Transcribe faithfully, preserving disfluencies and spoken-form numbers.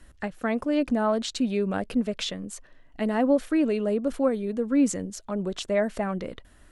I frankly acknowledge to you my convictions, and I will freely lay before you the reasons on which they are founded.